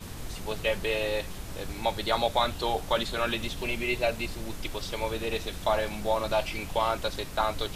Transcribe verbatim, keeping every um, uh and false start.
si potrebbe, eh, mo vediamo quanto, quali sono le disponibilità di tutti, possiamo vedere se fare un buono da cinquanta, settanta,